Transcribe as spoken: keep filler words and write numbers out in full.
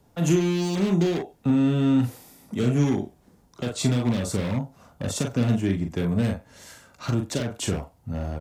한 주는 뭐 음, 연휴가 지나고 나서 시작된 한 주이기 때문에 하루 짧죠. 네.